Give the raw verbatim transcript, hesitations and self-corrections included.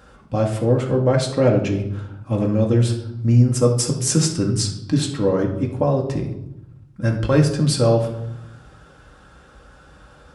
by force or by strategy, of another's means of subsistence, destroyed equality, and placed himself